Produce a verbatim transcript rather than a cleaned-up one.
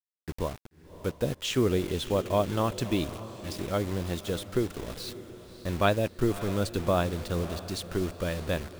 block. But that surely is what ought not to be, as the argument has just proved to us, and by that proof we must abide until it is disproved by a better.